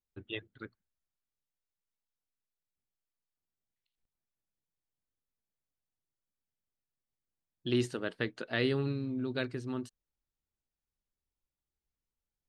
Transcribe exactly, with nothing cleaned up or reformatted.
Bien, re- listo, perfecto. Hay un lugar que es Monte